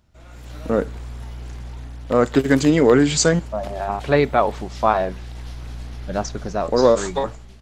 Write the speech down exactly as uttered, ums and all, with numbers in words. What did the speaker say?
Right. Uh, could you continue? What did you say? Oh, yeah, I played Battlefield five, but that's because that was free. What about